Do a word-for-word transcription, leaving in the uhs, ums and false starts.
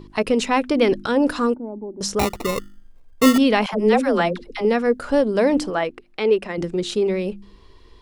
I contracted an unconquerable dislike of it. Indeed, I had never liked and never could learn to like any kind of machinery.